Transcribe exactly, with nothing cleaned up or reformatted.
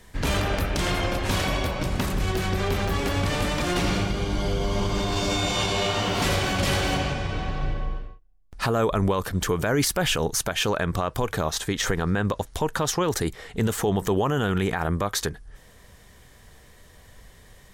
Hello and welcome to a very special Special Empire podcast featuring a member of podcast royalty in the form of the one and only Adam Buxton.